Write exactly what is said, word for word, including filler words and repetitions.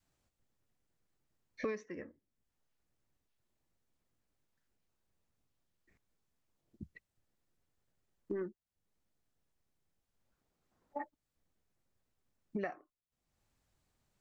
فزت كده. مم. لا.